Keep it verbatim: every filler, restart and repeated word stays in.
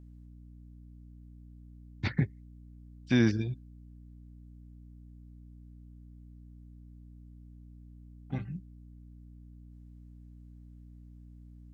Sí, sí. Ujú.